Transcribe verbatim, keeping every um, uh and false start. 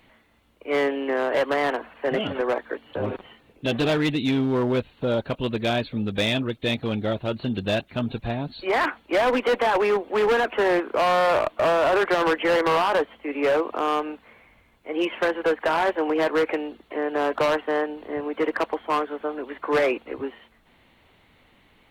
in uh, Atlanta finishing yeah. the record. So. Now, did I read that you were with uh, a couple of the guys from the band, Rick Danko and Garth Hudson? Did that come to pass? Yeah, yeah, we did that. We we went up to our, our other drummer, Jerry Murata's studio, um, and he's friends with those guys, and we had Rick and, and uh, Garth in, and we did a couple songs with them. It was great. It was